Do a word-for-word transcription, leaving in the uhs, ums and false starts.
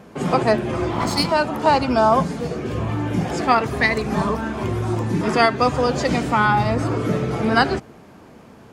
Okay, she has a patty melt. It's called a fatty melt. These are buffalo chicken fries. And then I just